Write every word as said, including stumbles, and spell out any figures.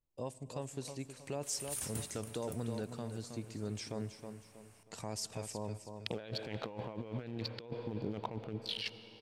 auf dem Conference League Platz. Und ich glaube, Dortmund in der Conference League, die werden schon krass performen. Ja, ich denke auch, aber wenn nicht Dortmund in der Conference